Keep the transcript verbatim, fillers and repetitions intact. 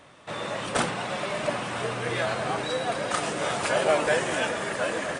Đấy, đấy.